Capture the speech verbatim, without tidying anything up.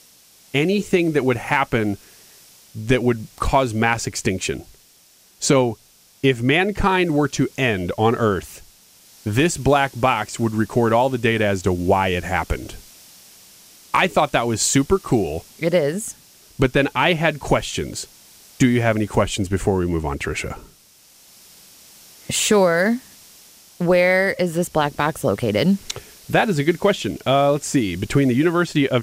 anything that would happen that would cause mass extinction. So if mankind were to end on Earth, this black box would record all the data as to why it happened. I thought that was super cool. It is. But then I had questions. Do you have any questions before we move on, Tricia? Sure. Where is this black box located? That is a good question. Uh, let's see. Between the University of